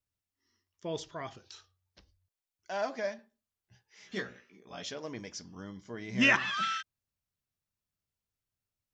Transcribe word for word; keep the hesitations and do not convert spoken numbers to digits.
false prophets. Uh, okay. Here, Elisha, let me make some room for you here. Yeah.